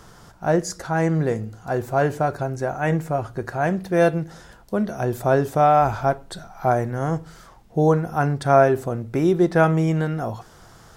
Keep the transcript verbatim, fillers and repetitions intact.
Als Keimling. Alfalfa kann sehr einfach gekeimt werden und Alfalfa hat einen hohen Anteil von B-Vitaminen, auch